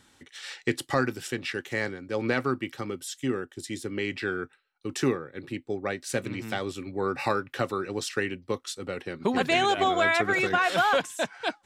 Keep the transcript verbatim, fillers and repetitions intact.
It's part of the Fincher canon. They'll never become obscure because he's a major auteur, and people write seventy thousand mm-hmm. word hardcover illustrated books about him. Who available wherever sort of you buy books.